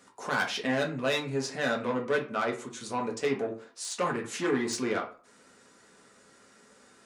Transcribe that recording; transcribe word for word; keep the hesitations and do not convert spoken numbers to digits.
Crash, and, laying his hand on a bread knife which was on the table, started furiously up.